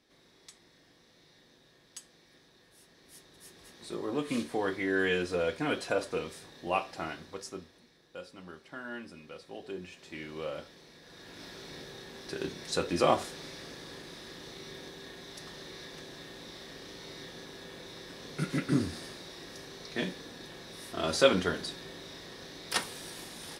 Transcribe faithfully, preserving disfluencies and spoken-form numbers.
So what we're looking for here is a, kind of a test of lock time. What's the best number of turns and best voltage to, uh, to set these off. Okay, uh, seven turns.